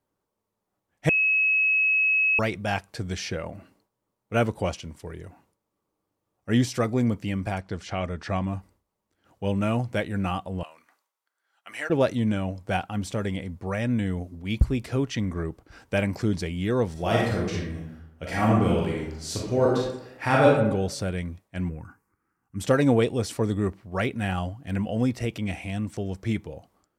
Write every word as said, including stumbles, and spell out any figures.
Hey, right back to the show. But I have a question for you. Are you struggling with the impact of childhood trauma? Well, know that you're not alone. I'm here to let you know that I'm starting a brand new weekly coaching group that includes a year of life coaching, accountability, support, habit and goal setting, and more. I'm starting a waitlist for the group right now, and I'm only taking a handful of people.